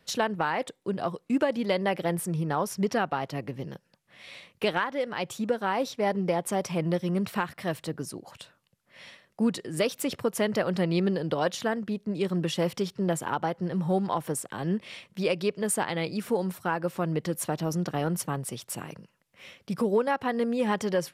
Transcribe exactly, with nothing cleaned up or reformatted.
deutschlandweit und auch über die Ländergrenzen hinaus Mitarbeiter gewinnen. Gerade im I T-Bereich werden derzeit händeringend Fachkräfte gesucht. Gut sechzig Prozent der Unternehmen in Deutschland bieten ihren Beschäftigten das Arbeiten im Homeoffice an, wie Ergebnisse einer I F O-Umfrage von Mitte zweitausenddreiundzwanzig zeigen. Die Corona-Pandemie hatte das